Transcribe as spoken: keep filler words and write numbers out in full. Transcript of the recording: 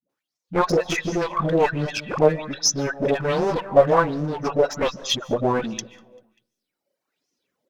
После четырех лет межправительственных переговоров пока не недостаточно поговорили.